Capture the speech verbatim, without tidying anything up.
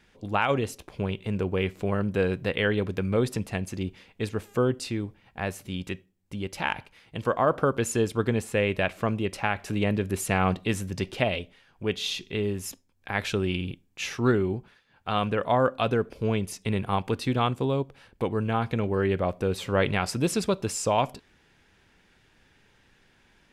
loudest point in the waveform, the, the area with the most intensity, is referred to as the, the, the attack. And for our purposes, we're going to say that from the attack to the end of the sound is the decay, which is actually true. Um, there are other points in an amplitude envelope, but we're not going to worry about those for right now. So this is what the soft